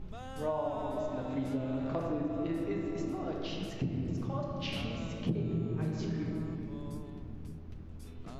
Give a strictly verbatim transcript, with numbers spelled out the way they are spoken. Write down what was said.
raw in the freezer because it, it, it, it's not a cheesecake, it's called cheesecake ice cream.